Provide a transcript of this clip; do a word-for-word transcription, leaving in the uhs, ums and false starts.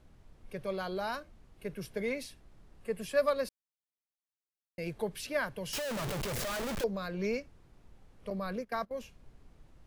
και το Λαλά και τους τρεις και τους έβαλες. Η κοψιά, το σώμα, το κεφάλι, το μαλλί, το μαλλί κάπως